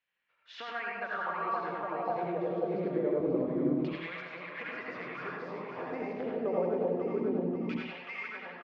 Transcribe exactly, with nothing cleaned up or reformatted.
Så er der en, der kommer ind til mig. Det skal vi gøre.